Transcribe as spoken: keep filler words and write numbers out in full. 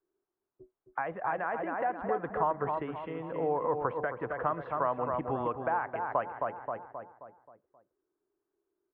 I, I, I think that's where the conversation or, or perspective comes from when people look back. It's like, like, like, like, like, like.